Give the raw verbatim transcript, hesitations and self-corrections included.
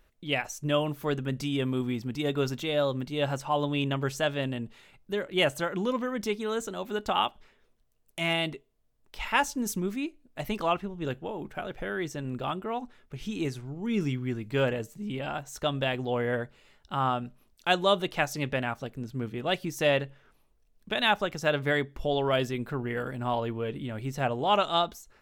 Yes, known for the Madea movies. Madea Goes to Jail. Madea has Halloween number seven, and they're yes, they're a little bit ridiculous and over the top. And cast in this movie, I think a lot of people will be like, "Whoa, Tyler Perry's in Gone Girl," but he is really, really good as the uh, scumbag lawyer. Um, I love the casting of Ben Affleck in this movie. Like you said, Ben Affleck has had a very polarizing career in Hollywood. You know, he's had a lot of ups,